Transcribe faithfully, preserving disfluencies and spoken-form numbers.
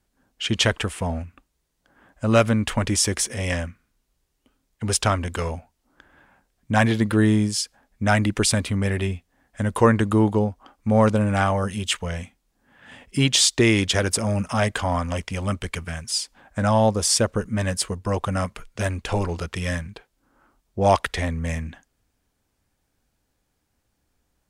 She checked her phone. eleven twenty-six a.m. It was time to go. ninety degrees, ninety percent humidity, and according to Google, more than an hour each way. Each stage had its own icon like the Olympic events, and all the separate minutes were broken up, then totaled at the end. Walk ten min.